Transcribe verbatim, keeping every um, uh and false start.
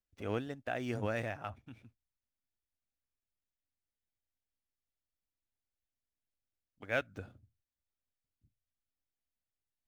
تقول لي انت اي هواية يا عم. بجد.